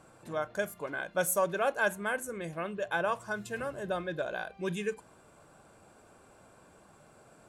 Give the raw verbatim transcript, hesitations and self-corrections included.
متوقف کند و صادرات از مرز مهران به عراق همچنان ادامه دارد. مدیر